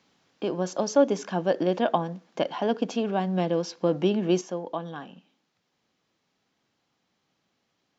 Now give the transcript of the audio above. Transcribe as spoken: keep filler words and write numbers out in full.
it was also discovered later on that Hello Kitty run medals were being resold online.